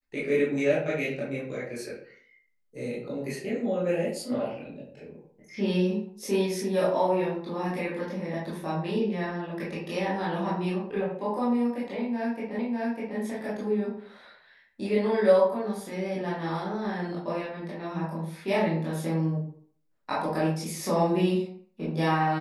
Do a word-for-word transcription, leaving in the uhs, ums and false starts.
Tengo que cuidar para que él también pueda crecer. Eh, como que sería como volver a eso, ¿no? Realmente, po. Sí, sí, sí, yo, obvio, tú vas a querer proteger a tu familia, a lo que te quedan, a los amigos, los pocos amigos que tengas, que tengas, que estén cerca tuyo. Y viene un loco, no sé, de la nada, n- obviamente no vas a confiar. Entonces, un apocalipsis zombie, que ya